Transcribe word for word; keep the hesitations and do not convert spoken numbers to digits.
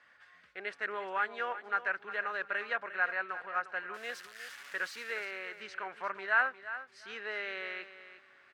en este nuevo año, una tertulia no de previa porque la Real no juega hasta el lunes, pero sí de disconformidad, sí de